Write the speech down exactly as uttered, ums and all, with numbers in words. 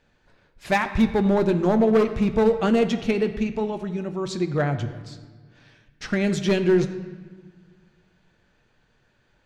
Fat people more than normal weight people, uneducated people over university graduates. Transgenders